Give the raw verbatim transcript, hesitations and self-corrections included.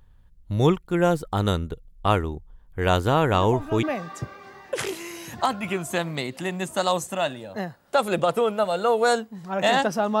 মুল্ক ৰাজ আনন্দ আৰু ৰাজা ৰাওৰ সৈতে għaddi kim semmejt l-nis tal-Awstralja. Taf li batunna mal-ewwel?